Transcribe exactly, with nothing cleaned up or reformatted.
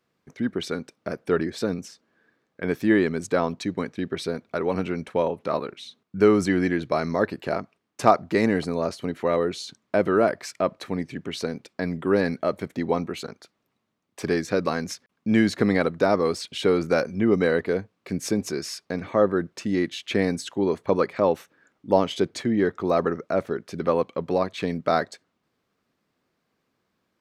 three percent at thirty cents, and Ethereum is down two point three percent at one hundred twelve dollars. Those are your leaders by market cap. Top gainers in the last twenty-four hours, EverX up twenty-three percent and Grin up fifty-one percent. Today's headlines. News coming out of Davos shows that New America, Consensus, and Harvard T H Chan School of Public Health launched a two-year collaborative effort to develop a blockchain-backed